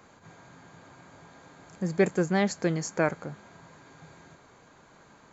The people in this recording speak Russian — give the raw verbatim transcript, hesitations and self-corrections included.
сбер ты знаешь тони старка